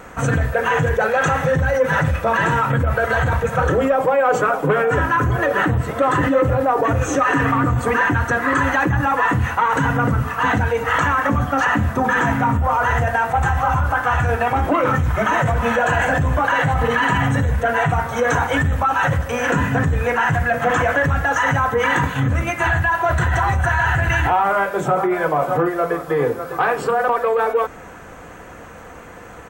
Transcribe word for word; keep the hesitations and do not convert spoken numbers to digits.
We have fire shot, well. She got me a girl, one shot. We are not a million dollar. I'm not a man. I'm not a man. To be like a war, and I'm not a man. I'm not a man. And I'm not a man. To protect the police. Turn the back here, if you want to eat. The killing man, them left for the other man, that's the happy. Bring it to the top of the top. All right, Mister Sabine, man. For real, a big deal. I'm sure I don't know where I'm going.